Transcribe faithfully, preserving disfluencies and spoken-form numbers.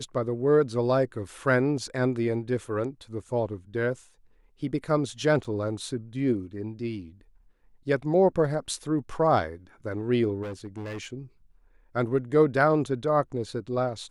by the words alike of friends and the indifferent to the thought of death, he becomes gentle and subdued indeed, yet more perhaps through pride than real resignation, and would go down to darkness at last